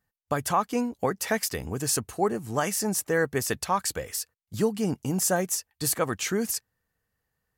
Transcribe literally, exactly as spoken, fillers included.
By talking or texting with a supportive licensed therapist at Talkspace, you'll gain insights, discover truths,